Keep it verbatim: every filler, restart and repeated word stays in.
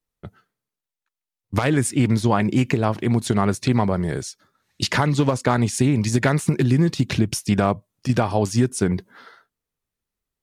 Weil es eben so ein ekelhaft emotionales Thema bei mir ist. Ich kann sowas gar nicht sehen. Diese ganzen Alinity-Clips, die da, die da hausiert sind.